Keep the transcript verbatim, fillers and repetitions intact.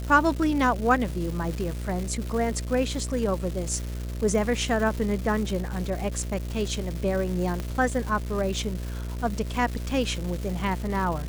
Probably not one of you, my dear friends, who glanced graciously over this, was ever shut up in a dungeon under expectation of bearing the unpleasant operation of decapitation within half an hour.